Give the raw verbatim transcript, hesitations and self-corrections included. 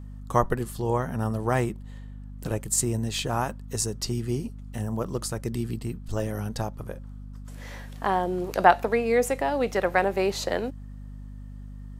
carpeted floor, and on the right that I could see in this shot is a T V and what looks like a D V D player on top of it. Um, about three years ago, we did a renovation.